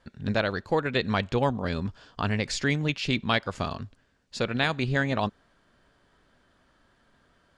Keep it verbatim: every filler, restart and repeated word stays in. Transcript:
and that I recorded it in my dorm room on an extremely cheap microphone. So to now be hearing it on